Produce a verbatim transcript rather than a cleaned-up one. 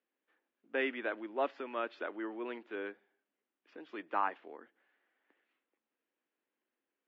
baby that we love so much that we were willing to essentially die for.